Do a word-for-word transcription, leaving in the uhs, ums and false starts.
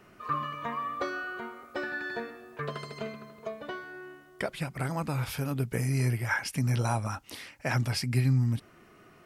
Κάποια πράγματα φαίνονται περίεργα στην Ελλάδα, αν τα συγκρίνουμε με